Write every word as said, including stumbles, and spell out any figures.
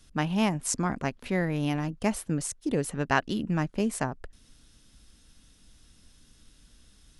My hands smart like fury, and I guess the mosquitoes have about eaten my face up.